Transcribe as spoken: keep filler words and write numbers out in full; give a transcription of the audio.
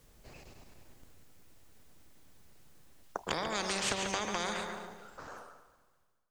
Ah, a minha chama Mamá.